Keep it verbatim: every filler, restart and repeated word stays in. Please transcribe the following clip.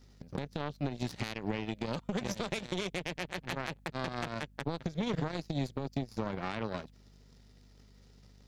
That's awesome. They just had it ready to go. It's yeah. like, yeah. Right. Uh, well, because me and Bryson used both teams to like idolize.